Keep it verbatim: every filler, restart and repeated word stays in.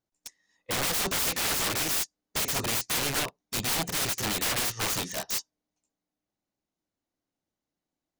El resto posee cabello gris, pecho gris pálido y vientre y extremidades rojizas.